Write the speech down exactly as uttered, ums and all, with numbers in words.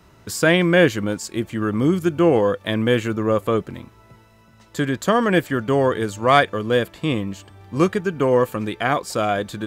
The same measurements if you remove the door and measure the rough opening. To determine if your door is right or left hinged, look at the door from the outside to